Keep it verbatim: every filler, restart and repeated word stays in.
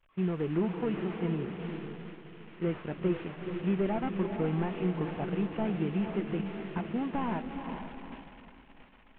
sino de lujo y sostenible. La estrategia, liderada por Proimagen Costa Rica y Edicetec, apunta a